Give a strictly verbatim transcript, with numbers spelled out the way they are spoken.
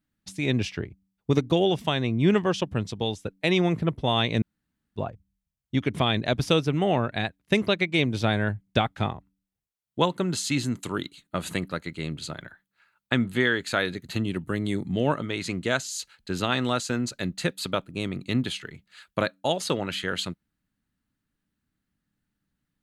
the industry with a goal of finding universal principles that anyone can apply in life. You could find episodes and more at think like a game designer dot com. Welcome to Season three of Think Like a Game Designer. I'm very excited to continue to bring you more amazing guests, design lessons, and tips about the gaming industry. But I also want to share some